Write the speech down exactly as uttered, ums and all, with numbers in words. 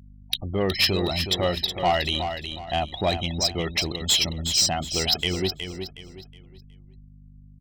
virtual and third-party uh, plugins, virtual instruments, samplers, everything.